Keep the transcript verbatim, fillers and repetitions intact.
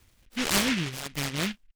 Who are you, my brother?